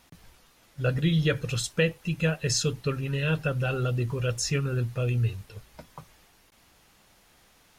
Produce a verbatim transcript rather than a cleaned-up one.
La griglia prospettica è sottolineata dalla decorazione del pavimento.